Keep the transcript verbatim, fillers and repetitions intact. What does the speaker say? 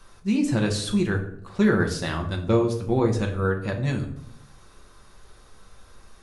These had a sweeter, clearer sound than those the boys had heard at noon.